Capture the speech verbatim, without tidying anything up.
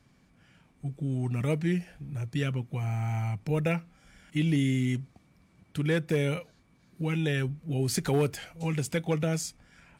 huku Nairobi na pia hapa kwa boda, ili tulete wale wahusika wote, all the stakeholders